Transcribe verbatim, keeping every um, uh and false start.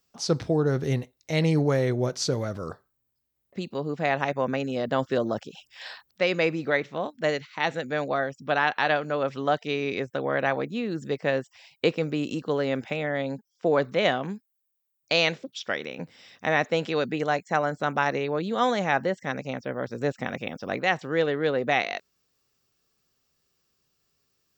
supportive in any way whatsoever. People who've had hypomania don't feel lucky. They may be grateful that it hasn't been worse, but I, I don't know if lucky is the word I would use, because it can be equally impairing for them and frustrating. And I think it would be like telling somebody, well, you only have this kind of cancer versus this kind of cancer. Like, that's really, really bad.